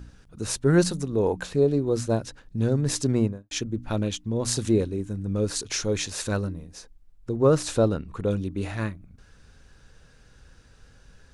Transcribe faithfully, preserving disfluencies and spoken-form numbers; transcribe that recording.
But the spirit of the law clearly was that no misdemeanor should be punished more severely than the most atrocious felonies. The worst felon could only be hanged.